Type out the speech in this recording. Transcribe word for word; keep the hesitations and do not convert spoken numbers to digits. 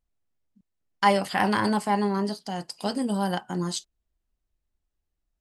ايوه، فانا انا فعلا عندي اعتقاد اللي هو لا، انا